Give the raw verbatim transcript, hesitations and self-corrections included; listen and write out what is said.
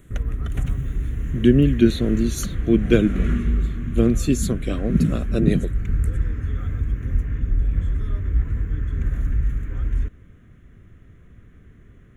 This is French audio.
deux mille deux cent dix route d'Albon, vingt-six cent quarante à Anneyron.